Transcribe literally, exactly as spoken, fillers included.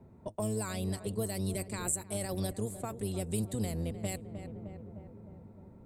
Online i guadagni da casa era una truffa per gli ventunenne per